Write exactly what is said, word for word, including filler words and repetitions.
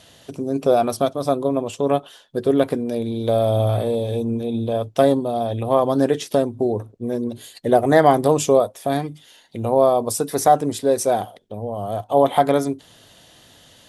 ان انت، انا سمعت مثلا جمله مشهوره بتقول لك ان ال ان التايم اللي هو ماني ريتش تايم بور، ان الاغنياء ما عندهمش وقت، فاهم؟ اللي هو بصيت في ساعتي مش لاقي ساعه، اللي هو اول حاجه لازم